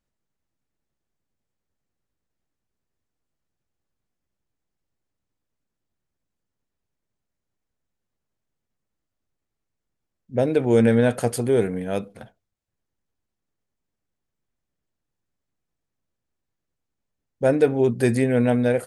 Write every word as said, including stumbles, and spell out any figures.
Ben de bu önemine katılıyorum ya. Ben de bu dediğin önemlere